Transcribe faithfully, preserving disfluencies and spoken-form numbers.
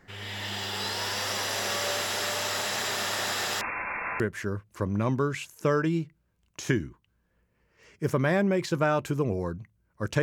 Scripture from Numbers thirty-two. If a man makes a vow to the Lord,